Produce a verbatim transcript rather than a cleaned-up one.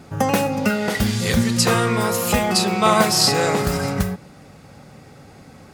Every time I think to myself,